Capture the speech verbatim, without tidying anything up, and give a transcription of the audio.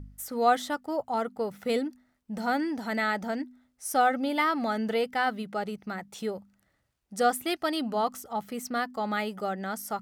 वर्षको अर्को फिल्म धन धना धन शर्मिला मन्द्रेका विपरीतमा थियो, जसले पनि बक्स अफिसमा कमाइ गर्न सकेन।